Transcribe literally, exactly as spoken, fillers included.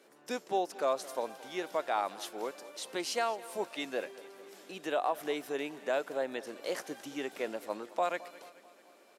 De podcast van Dierenpark Amersfoort, speciaal voor kinderen. Iedere aflevering duiken wij met een echte dierenkenner van het park